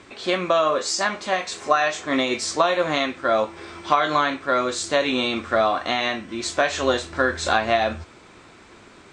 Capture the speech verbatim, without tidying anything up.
Akimbo, Semtex, Flash Grenade, Sleight of Hand Pro, Hardline Pro, Steady Aim Pro, and the specialist perks I have